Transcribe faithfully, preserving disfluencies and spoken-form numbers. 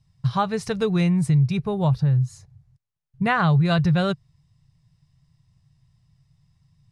harvest of the winds in deeper waters. Now we are developing